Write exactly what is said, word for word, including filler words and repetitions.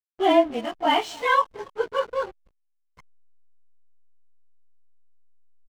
thêm thì nó quá sốc.